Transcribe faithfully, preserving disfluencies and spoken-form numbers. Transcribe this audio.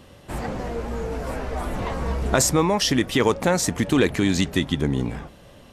À ce moment, chez les Pierrotins, c'est plutôt la curiosité qui domine.